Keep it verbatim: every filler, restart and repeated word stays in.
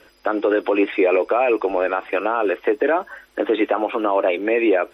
tanto de policía local como de nacional, etcétera. Necesitamos una hora y media